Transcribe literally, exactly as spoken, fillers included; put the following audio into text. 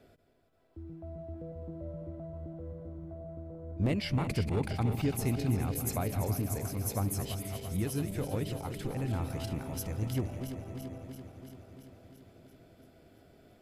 Mensch Magdeburg am vierzehnten März zweitausendsechsundzwanzig. Hier sind für euch aktuelle Nachrichten aus der Region.